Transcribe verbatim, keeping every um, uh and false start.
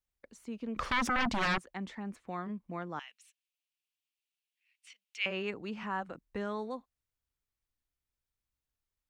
so you can close more deals and transform more lives. Today, we have Bill